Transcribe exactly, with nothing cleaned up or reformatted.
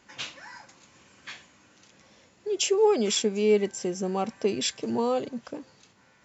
ничего не шевелится из за мартышки маленькая